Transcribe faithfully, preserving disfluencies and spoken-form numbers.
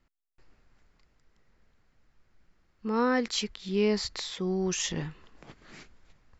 мальчик ест суши